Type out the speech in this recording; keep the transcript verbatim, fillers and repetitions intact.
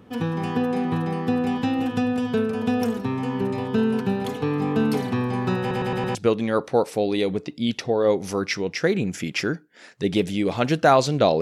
Building your portfolio with the eToro virtual trading feature. They give you one hundred thousand dollars